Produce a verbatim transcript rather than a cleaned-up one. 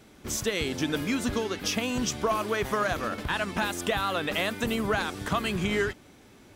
Stage in the musical that changed Broadway forever. Adam Pascal and Anthony Rapp coming here.